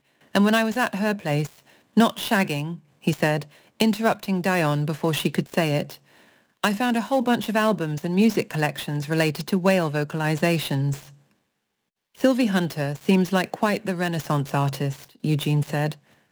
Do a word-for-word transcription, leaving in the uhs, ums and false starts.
And when I was at her place, not shagging, he said, interrupting Dion before she could say it, I found a whole bunch of albums and music collections related to whale vocalizations. Sylvie Hunter seems like quite the Renaissance artist, Eugene said.